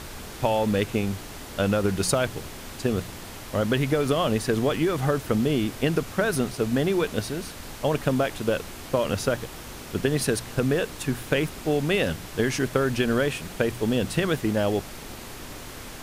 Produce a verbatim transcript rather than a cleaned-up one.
Paul making another disciple, Timothy. All right, but he goes on. He says, what you have heard from me in the presence of many witnesses. I want to come back to that thought in a second. But then he says, commit to faithful men. There's your third generation, faithful men. Timothy now will